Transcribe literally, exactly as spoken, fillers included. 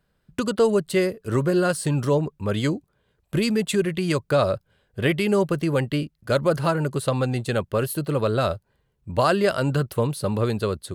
పుట్టుకతో వచ్చే rubella syndrome మరియు ప్రీమెచ్యూరిటీ యొక్క రెటినోపతి వంటి గర్భధారణకు సంబంధించిన పరిస్థితుల వల్ల బాల్య అంధత్వం సంభవించవచ్చు.